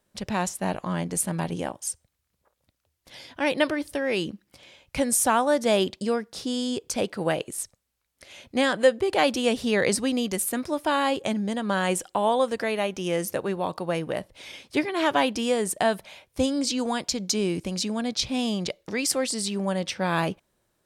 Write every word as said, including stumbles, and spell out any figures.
to pass that on to somebody else. All right, number three, consolidate your key takeaways. Now, the big idea here is we need to simplify and minimize all of the great ideas that we walk away with. You're going to have ideas of things you want to do, things you want to change, resources you want to try.